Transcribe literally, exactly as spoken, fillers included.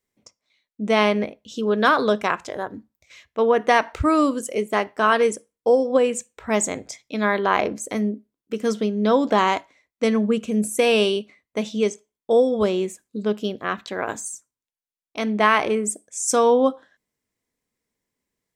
then he would not look after them. But what that proves is that God is always present in our lives. And because we know that, then we can say that he is always looking after us. And that is so